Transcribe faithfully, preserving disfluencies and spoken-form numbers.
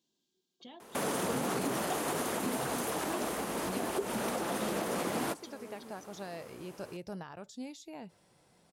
Si to ty takto akože je to, je to náročnejšie?